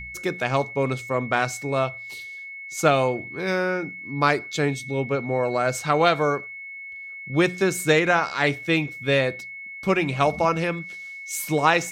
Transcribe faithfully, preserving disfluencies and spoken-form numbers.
get the health bonus from Bastila. So, eh, might change a little bit more or less. However, with this Zeta, I think that putting health on him, Slice